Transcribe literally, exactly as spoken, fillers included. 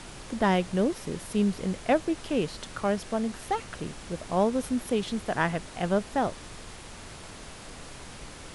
The diagnosis seems in every case to correspond exactly with all the sensations that I have ever felt.